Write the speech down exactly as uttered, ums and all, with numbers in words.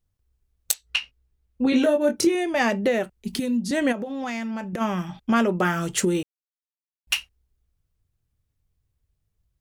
Wi lobo tie me adek ikin jemi abung'wen madongo malo bang ochwe.